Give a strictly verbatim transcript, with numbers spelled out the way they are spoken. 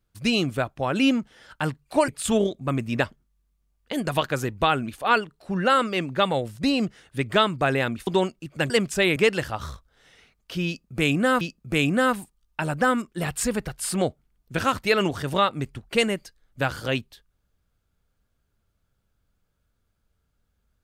העובדים והפועלים על כל צור במדינה. אין דבר כזה בעל מפעל, כולם הם גם העובדים וגם בעלי המפעל. התנגד לאמצעי הגד לכך, כי בעיניו, בעיניו על אדם לעצב את עצמו, וכך תהיה לנו חברה מתוקנת ואחראית.